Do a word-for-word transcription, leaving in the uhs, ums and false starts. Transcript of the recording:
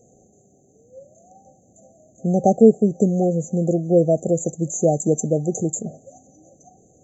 На какой хуй ты можешь на другой вопрос отвечать? Я тебя выключу.